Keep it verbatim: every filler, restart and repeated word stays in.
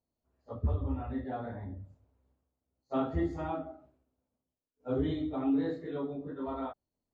सफल बनाने जा रहे हैं। साथ ही साथ अभी कांग्रेस के लोगों के द्वारा